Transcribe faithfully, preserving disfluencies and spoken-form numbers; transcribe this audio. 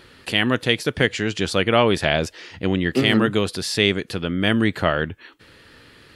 camera takes the pictures just like it always has. And when your camera mm-hmm. goes to save it to the memory card,